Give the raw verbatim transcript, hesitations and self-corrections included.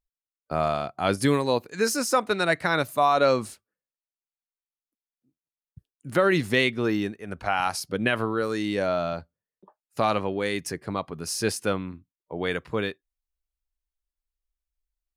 Uh, I was doing a little, this is something that I kind of thought of very vaguely in, in the past, but never really uh, thought of a way to come up with a system, a way to put it